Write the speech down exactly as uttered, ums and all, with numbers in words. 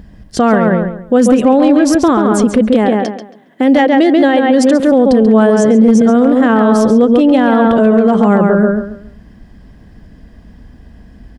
"Sorry," was the only response he could get. And at midnight Mister Fulton was in his own house looking out over the harbor.